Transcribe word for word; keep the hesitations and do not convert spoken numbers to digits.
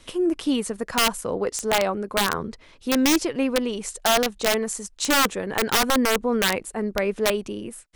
Taking the keys of the castle which lay on the ground, he immediately released Earl of Jonas's children and other noble knights and brave ladies.